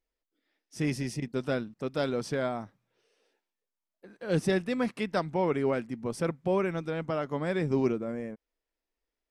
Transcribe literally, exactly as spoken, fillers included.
Sí, sí, sí, total, total. O sea, o sea, el tema es que tan pobre igual, tipo, ser pobre y no tener para comer es duro también.